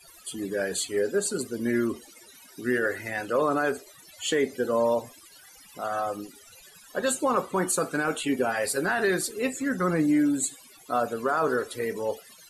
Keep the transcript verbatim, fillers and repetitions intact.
to you guys here. This is the new rear handle, and I've shaped it all. Um, I just want to point something out to you guys, and that is if you're going to use uh, the router table,